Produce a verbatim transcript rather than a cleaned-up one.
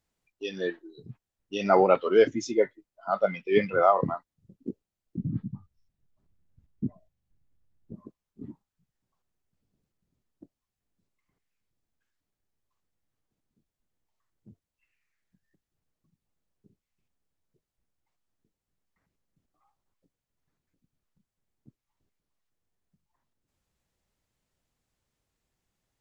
y en el, y en laboratorio de física, que ajá, también te vi enredado, hermano.